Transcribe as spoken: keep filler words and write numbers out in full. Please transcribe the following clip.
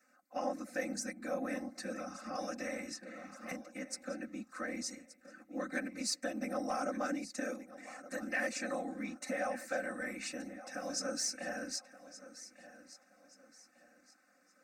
all the things that go into the holidays, and it's going to be crazy. We're going to be spending a lot of money too. The National Retail Federation tells us as